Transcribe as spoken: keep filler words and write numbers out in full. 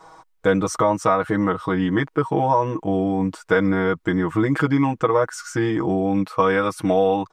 dann das Ganze eigentlich immer ein bisschen mitbekommen habe. Und dann äh, bin ich auf LinkedIn unterwegs gewesen und habe jedes Mal